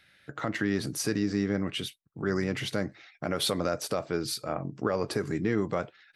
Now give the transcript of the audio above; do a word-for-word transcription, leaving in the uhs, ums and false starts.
countries and cities even, which is really interesting. I know some of that stuff is um, relatively new, but